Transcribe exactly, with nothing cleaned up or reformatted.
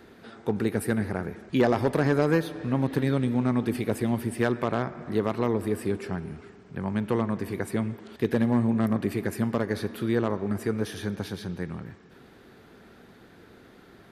complicaciones graves. Y a las otras edades no hemos tenido ninguna notificación oficial para llevarla a los dieciocho años. De momento la notificación que tenemos es una notificación para que se estudie la vacunación de sesenta a sesenta y nueve.